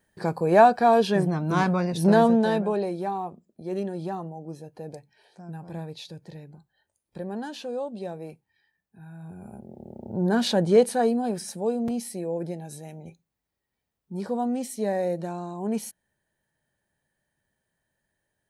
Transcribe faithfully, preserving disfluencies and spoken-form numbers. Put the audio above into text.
Kako ja kažem, znam najbolje, što znam je za najbolje ja, jedino ja mogu za tebe tako napraviti što treba. Prema našoj objavi, uh, naša djeca imaju svoju misiju ovdje na zemlji. Njihova misija je da oni